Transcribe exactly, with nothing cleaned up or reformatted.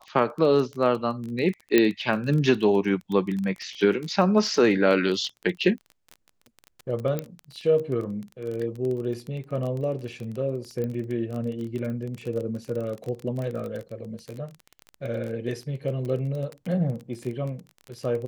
farklı ağızlardan dinleyip e, kendimce doğruyu bulabilmek istiyorum. Sen nasıl ilerliyorsun peki? Ya ben şey yapıyorum, e, bu resmi kanallar dışında senin gibi hani ilgilendiğim şeyler mesela kodlamayla alakalı mesela e, resmi kanallarını Instagram sayfa